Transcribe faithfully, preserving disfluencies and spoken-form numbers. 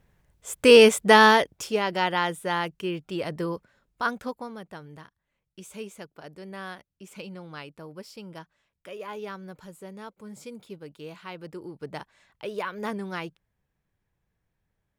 ꯁ꯭ꯇꯦꯖꯗ ꯊ꯭ꯌꯥꯒꯔꯥꯖꯥ ꯀ꯭ꯔꯤꯇꯤ ꯑꯗꯨ ꯄꯥꯡꯊꯣꯛꯄ ꯃꯇꯝꯗ ꯏꯁꯩ ꯁꯛꯄ ꯑꯗꯨꯅ ꯏꯁꯩ ꯅꯣꯡꯃꯥꯏ ꯇꯧꯕꯁꯤꯡꯒ ꯀꯌꯥ ꯌꯥꯝꯅ ꯐꯖꯅ ꯄꯨꯟꯁꯤꯟꯈꯤꯕꯒꯦ ꯍꯥꯏꯕꯗꯨ ꯎꯕꯗ ꯑꯩ ꯌꯥꯝꯅ ꯅꯨꯡꯉꯥꯏꯈꯤ꯫